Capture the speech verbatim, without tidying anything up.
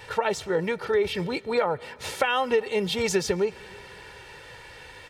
Christ. We are a new creation. We, we are founded in Jesus, and we